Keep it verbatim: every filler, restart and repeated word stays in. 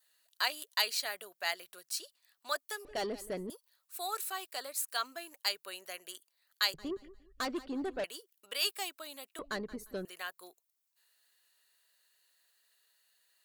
I eyeshadow palette వచ్చి మొత్తం colours అన్ని ఫోర్ ఫైవ్ కలర్స్ కంబైన్ అయిపోయిందండి. ఐ థింక్ అది కింద పడి బ్రేక్ అయిపోయినట్టు అనిపిస్తోంది నాకు.